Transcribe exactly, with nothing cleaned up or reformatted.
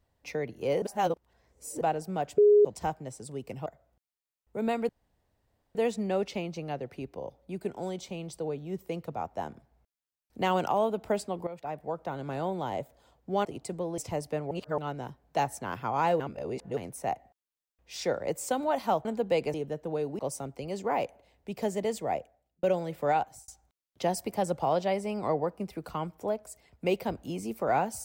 maturity is about as much toughness as we can hope. Remember, there's no changing other people. You can only change the way you think about them. Now, in all of the personal growth I've worked on in my own life, one to believe has been working on the that's not how I always do mindset. Sure, it's somewhat helpful. One of the biggest that the way we feel something is right, because it is right, but only for us. Just because apologizing or working through conflicts may come easy for us